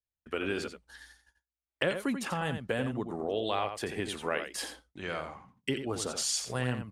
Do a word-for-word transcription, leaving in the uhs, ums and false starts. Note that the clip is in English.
but it isn't. Every time Ben would roll out to his right, yeah, it was a slam